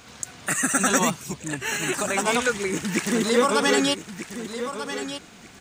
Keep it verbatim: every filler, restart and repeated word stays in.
Ang dalawa. Naglibor kami ng ngit. Naglibor kami ng ngit.